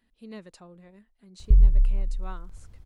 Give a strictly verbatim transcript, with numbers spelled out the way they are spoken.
He never told her, and she had never cared to ask.